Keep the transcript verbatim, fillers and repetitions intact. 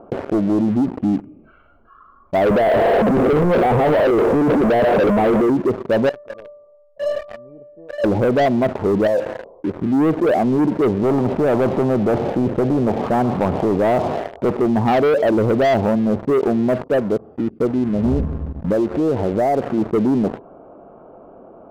कबूल भी की। फायदा अहम की बात फरमाई गई कि सब्र करो और अमीर से अलहदा मत हो जाए, इसलिए कि अमीर के जुल्म से अगर तुम्हें दस फीसदी नुकसान पहुंचेगा तो तुम्हारे अलहदा होने से उम्मत का दस फीसदी नहीं बल्कि हजार फीसदी नुकसान